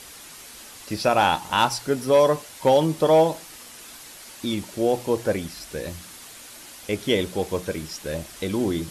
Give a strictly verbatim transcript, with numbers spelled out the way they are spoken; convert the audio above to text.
Ci sarà Askzor contro il cuoco triste. E chi è il cuoco triste? È lui,